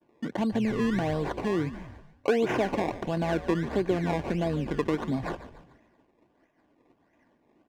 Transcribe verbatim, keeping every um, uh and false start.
Company emails too, all set up when I'd been figuring out a name for the business.